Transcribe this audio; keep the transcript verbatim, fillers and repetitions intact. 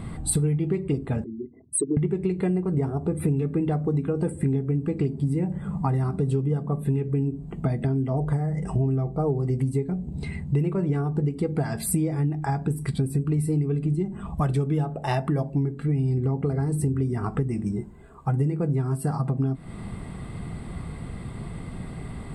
Security पे click कर दीजिए। सिक्योरिटी पे क्लिक करने के बाद यहाँ पे फिंगरप्रिंट आपको दिख रहा होता है, फिंगरप्रिंट पे क्लिक कीजिए और यहाँ पे जो भी आपका फिंगरप्रिंट पैटर्न लॉक है होम लॉक का वो दे दीजिएगा। देने के बाद यहाँ पे देखिए प्राइवेसी एंड ऐप स्क्रिप्शन, सिंपली इसे इनेबल कीजिए और जो भी आप ऐप लॉक में लॉक लगाएं सिंपली यहाँ पे दे दीजिए और देने के बाद यहाँ से आप अपना